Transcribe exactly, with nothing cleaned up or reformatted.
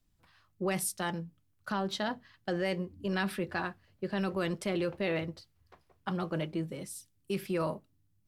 Western culture. But then in Africa, you cannot go and tell your parent, I'm not going to do this. If you're